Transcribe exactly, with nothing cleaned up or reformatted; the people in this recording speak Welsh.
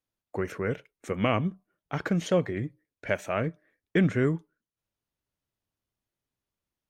gweithwyr, fy mam, ac yn llogi pethau, unrhyw